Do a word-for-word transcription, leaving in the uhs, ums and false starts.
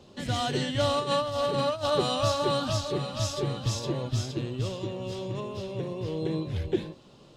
sarıyor.